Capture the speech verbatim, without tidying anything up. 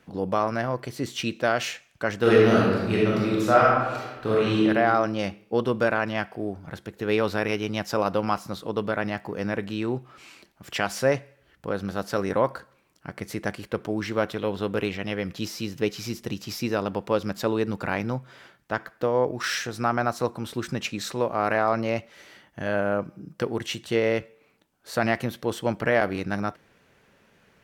globálneho, keď si sčítaš každého jednotlivca, ktorý reálne odoberá nejakú, respektíve jeho zariadenia, celá domácnosť odoberá nejakú energiu v čase, povedzme za celý rok. A keď si takýchto používateľov zoberieš, že neviem, tisíc, dvetisíc, tritisíc, alebo povedzme celú jednu krajinu, tak to už znamená celkom slušné číslo a reálne e, to určite sa nejakým spôsobom prejaví. Jednak na